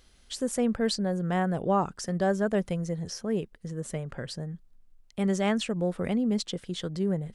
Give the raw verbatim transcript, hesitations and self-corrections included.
It's the same person as a man that walks and does other things in his sleep is the same person, and is answerable for any mischief he shall do in it.